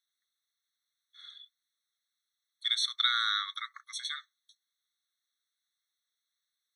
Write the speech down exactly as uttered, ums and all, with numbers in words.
¿Quieres otra, otra proposición?